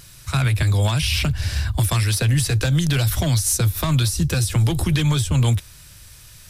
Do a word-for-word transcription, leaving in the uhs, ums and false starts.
avec un grand H. Enfin, je salue cet ami de la France. Fin de citation. Beaucoup d'émotions donc